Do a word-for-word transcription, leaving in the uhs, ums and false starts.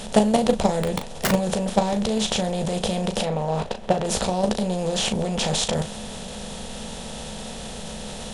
Then they departed, and within five days' journey they came to Camelot, that is called in English Winchester.